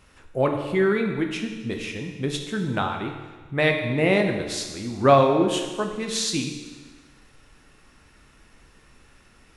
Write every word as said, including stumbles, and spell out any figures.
On hearing which admission, Mister Noddy magnanimously rose from his seat